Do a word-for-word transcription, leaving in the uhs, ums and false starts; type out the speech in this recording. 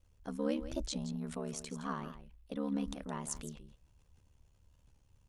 Avoid pitching your voice too high. It will make it raspy.